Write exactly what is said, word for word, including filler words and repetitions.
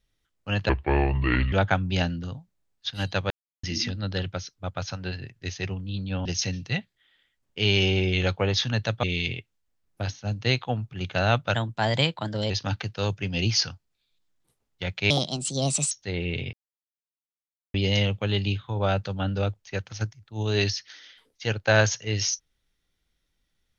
Una etapa Etapa donde que él, va cambiando, es una etapa de transición donde él pas- va pasando de, de ser un niño adolescente, eh, la cual es una etapa eh, bastante complicada para un padre cuando es más que todo primerizo, ya que eh, en sí es este, en el cual el hijo va tomando ac- ciertas actitudes, ciertas es-